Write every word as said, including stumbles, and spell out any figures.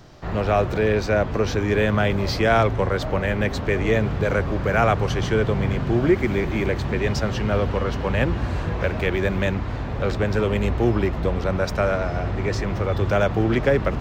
Nosaltres procedirem a iniciar el corresponent expedient de recuperar la possessió de domini públic i l'expedient sancionador corresponent, perquè evidentment els béns de domini públic doncs, han d'estar, diguéssim, sota tutela pública i per